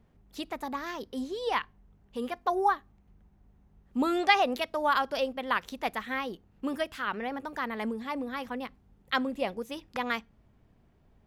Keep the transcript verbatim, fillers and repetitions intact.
คิดแต่จะได้ไอ้เหี้ยเห็นแก่ตัวมึงก็เห็นแก่ตัวเอาตัวเองเป็นหลักคิดแต่จะให้มึงเคยถามมันไหมมันต้องการอะไรมึงให้มึงให้เขาเนี่ยอ่ะมึงเถียงกูสิยังไง